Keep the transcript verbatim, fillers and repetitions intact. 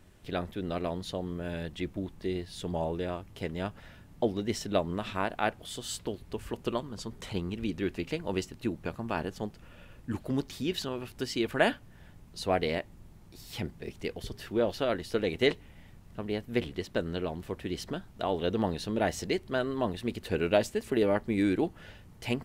Ikke langt unna land som Djibouti, Somalia, Kenya. Alle disse landene her er også stolte og flotte land, men som trenger videre utvikling. Og hvis Etiopia kan være et sånt lokomotiv, som vi ofte sier for det, så er det kjempeviktig. Og så tror jeg også, jeg har lyst til å legge til, det kan bli et veldig spennende land for turisme. Det er allerede mange som reiser dit, men mange som ikke tør å reise dit, fordi det har vært mye uro. Tenk